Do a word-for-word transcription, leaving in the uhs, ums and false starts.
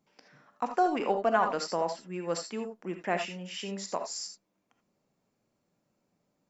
After we open out the stores, we were still replenishing stocks.